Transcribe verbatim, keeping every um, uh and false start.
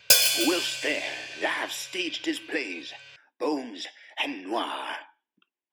Whilst there, I have staged his plays, Bones and Noir.